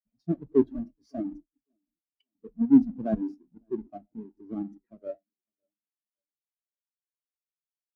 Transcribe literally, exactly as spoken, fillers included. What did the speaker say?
It's not the full twenty percent, but the reason for that is that the forty-five K is designed to cover